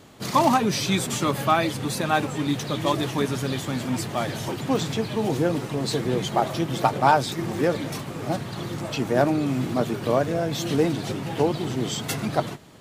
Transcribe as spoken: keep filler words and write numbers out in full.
Qual o raio-x que o senhor faz do cenário político atual depois das eleições municipais? Muito positivo para o governo, porque você vê os partidos da base do governo, né, tiveram uma vitória esplêndida em todos os...